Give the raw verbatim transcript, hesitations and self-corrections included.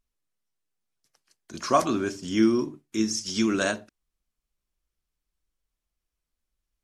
The trouble with you is you let